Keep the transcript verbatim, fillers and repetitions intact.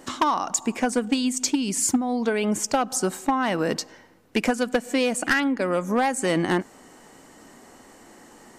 part because of these two smouldering stubs of firewood, because of the fierce anger of resin and